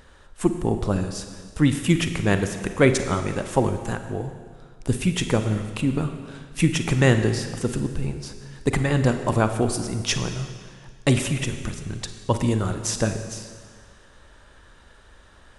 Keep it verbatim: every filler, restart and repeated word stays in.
Football players, three future commanders of the greater army that followed that war, the future governor of Cuba, future commanders of the Philippines, the commander of our forces in China, a future president of the United States.